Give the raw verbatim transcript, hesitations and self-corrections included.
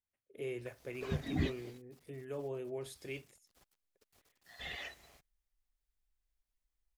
eh, las películas tipo el, el Lobo de Wall Street.